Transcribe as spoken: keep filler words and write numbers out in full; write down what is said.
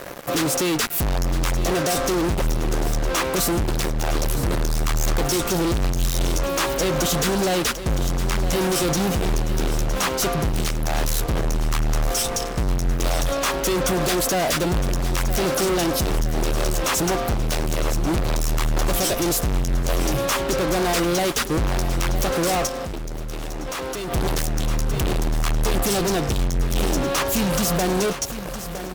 on the stage, and the back thing, pushing, suck a dick in it. Hey, bitch, you do like, hey, nigga, do check the been too gangsta at the feel cool and chill. Smoke, motherfucker insta. People gonna like, fuck her up. Think I'm gonna be, feel this bad note.